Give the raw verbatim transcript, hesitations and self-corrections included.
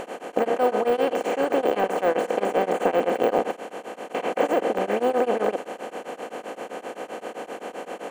but the way to the answers is inside of you. Is it really, really